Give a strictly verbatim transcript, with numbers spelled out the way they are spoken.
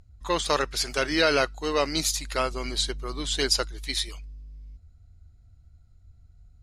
La cosa representaría la cueva mística donde se produce el sacrificio.